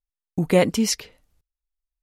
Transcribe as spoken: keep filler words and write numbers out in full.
Ugandisk